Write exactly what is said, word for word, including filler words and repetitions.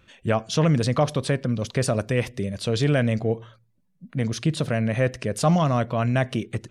Ja se oli, mitä siinä kaksituhattaseitsemäntoista kesällä tehtiin, että se oli silleen niin kuin, niin kuin skitsofreeninen hetki, että samaan aikaan näki, että